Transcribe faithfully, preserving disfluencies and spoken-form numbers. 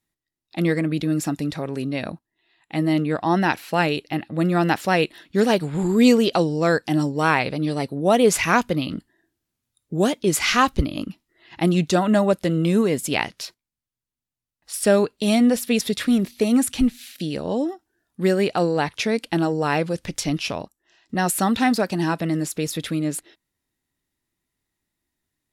and you're going to be doing something totally new. And then you're on that flight. And when you're on that flight, you're like really alert and alive. And you're like, what is happening? What is happening? And you don't know what the new is yet. So in the space between, things can feel really electric and alive with potential. Now, sometimes what can happen in the space between is